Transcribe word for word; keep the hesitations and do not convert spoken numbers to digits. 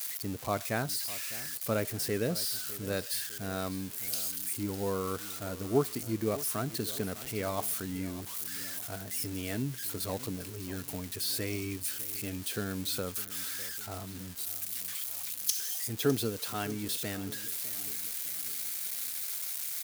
in the podcast, but I can say this, that um, your uh, the work that you do up front is going to pay off for you uh, in the end, because ultimately you're going to save in terms of um, in terms of the time you spend